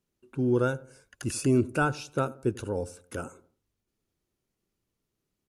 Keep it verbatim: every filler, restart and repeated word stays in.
Di Sintashta Petrovka.